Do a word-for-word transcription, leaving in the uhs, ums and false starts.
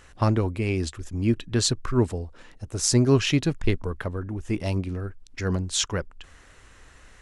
Hondo gazed with mute disapproval at the single sheet of paper covered with the angular German script.